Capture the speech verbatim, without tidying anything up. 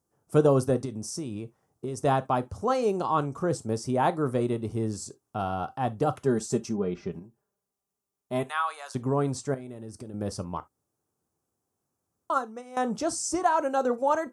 for those that didn't see, is that by playing on Christmas, he aggravated his uh, adductor situation, and now he has a groin strain and is going to miss a mark. Come on, man, just sit out another one or